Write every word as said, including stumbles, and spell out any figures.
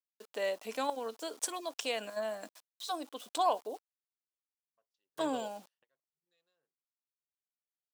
그때 배경음으로 뜨, 틀어놓기에는 수정이 또 좋더라고. 응.